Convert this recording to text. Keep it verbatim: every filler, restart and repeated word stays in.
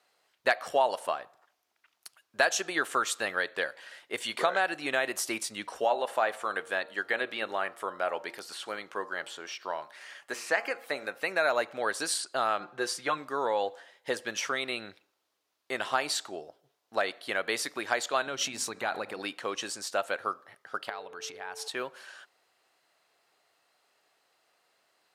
that qualified. That should be your first thing right there. If you come right. out of the United States and you qualify for an event, you're going to be in line for a medal because the swimming program is so strong. The second thing, the thing that I like more is this um, this young girl has been training in high school, like, you know, basically high school. I know she's like, got like elite coaches and stuff at her, her caliber. She has to.